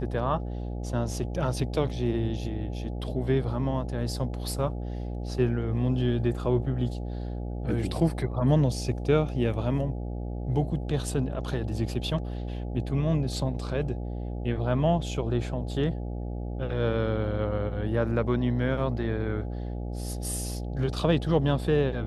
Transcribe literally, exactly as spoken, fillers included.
cetera. C'est un secteur, un secteur que j'ai j'ai- j'ai trouvé vraiment intéressant pour ça, c'est le monde du- des travaux publics. Euh, je OK. trouve que vraiment dans ce secteur, il y a vraiment beaucoup de personnes. Après, il y a des exceptions, mais tout le monde s'entraide et vraiment sur les chantiers, euh, il y a de la bonne humeur, des, euh, c- c- le travail est toujours bien fait